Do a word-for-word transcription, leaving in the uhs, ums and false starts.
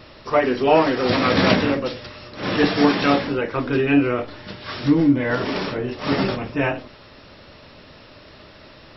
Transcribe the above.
quite as long as the one I got there, but it just worked out because I come to the end of the room there, so I just put it like that.